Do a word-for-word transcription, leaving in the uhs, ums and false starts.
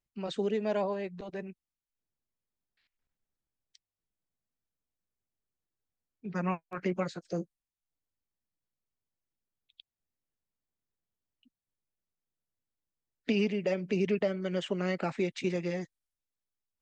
मसूरी में रहो एक दो दिन। धनौल्टी पड़ सकते हो। टिहरी डैम, टिहरी डैम मैंने सुना है काफी अच्छी जगह है।